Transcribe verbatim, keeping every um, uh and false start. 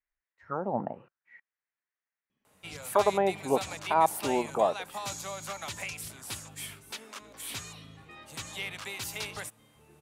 Turtle Mage. Turtle Mage looks absolute garbage.